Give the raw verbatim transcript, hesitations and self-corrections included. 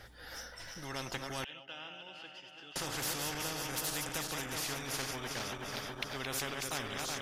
Durante cuarenta años existió sobre su obra una estricta prohibición de ser publicada. Debería ser de años.